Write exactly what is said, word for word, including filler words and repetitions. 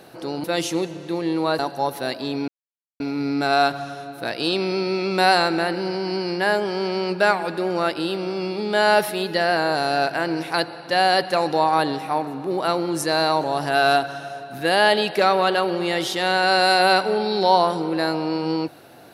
فشدوا الوثق فإما, فإما منا بعد وإما فداء حتى تضع الحرب أوزارها ذلك ولو يشاء الله لن